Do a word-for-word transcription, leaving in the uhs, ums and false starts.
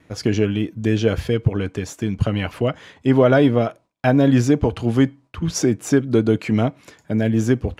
parce que je l'ai déjà fait pour le tester une première fois. Et voilà, il va analyser pour trouver tous ces types de documents, analyser pour